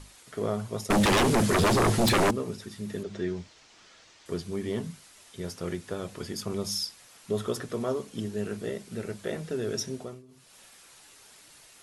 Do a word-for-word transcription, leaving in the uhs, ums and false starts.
que va bastante bien, el proceso va funcionando, me estoy sintiendo, te digo, pues muy bien. Y hasta ahorita, pues sí, son las dos cosas que he tomado. Y de, re- de repente, de vez en cuando,